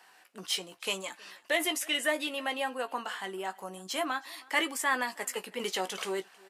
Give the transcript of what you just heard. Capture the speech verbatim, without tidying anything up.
nchini Kenya. Mpenzi msikilizaji, ni imani yangu ya kwamba hali yako ni njema. Karibu sana katika kipindi cha watoto wetu